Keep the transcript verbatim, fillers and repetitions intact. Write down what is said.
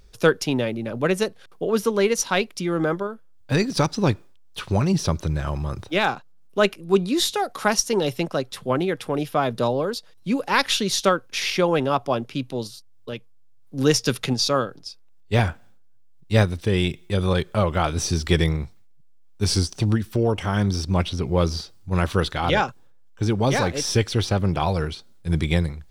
thirteen ninety-nine. What is it? What was the latest hike? Do you remember? I think it's up to like twenty something now a month. Yeah. Like when you start cresting, I think like twenty or twenty-five dollars, you actually start showing up on people's like list of concerns. Yeah. Yeah. That they, yeah, they're like, oh God, this is getting, this is three, four times as much as it was when I first got yeah. it. Because it was yeah, like six or seven dollars in the beginning.